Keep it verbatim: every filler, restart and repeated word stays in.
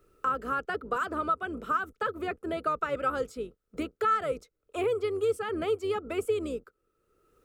आघातक बाद हम अपन भाव तक व्यक्त नहि कऽ पाबि रहल छी। धिक्कार अछि! एहन जिनगीसँ नहि जियब बेसी नीक।